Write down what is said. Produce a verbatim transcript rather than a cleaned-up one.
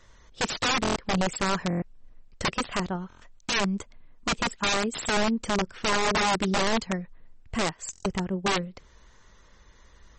He started when he saw her, took his hat off, and, with his eyes seeming to look far away beyond her, passed without a word.